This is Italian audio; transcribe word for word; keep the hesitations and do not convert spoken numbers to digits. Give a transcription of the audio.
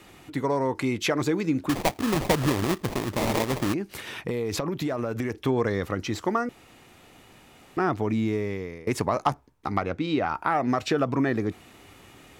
tutti coloro che ci hanno seguiti in questa prima stagione, qui. E saluti al direttore Francesco Man Napoli e, e insomma a, a Maria Pia, a Marcella Brunelli che